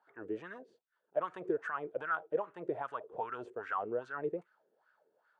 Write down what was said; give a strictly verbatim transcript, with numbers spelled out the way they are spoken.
their vision is. I don't think they're trying, they're not, I don't think they have like quotas for genres or anything.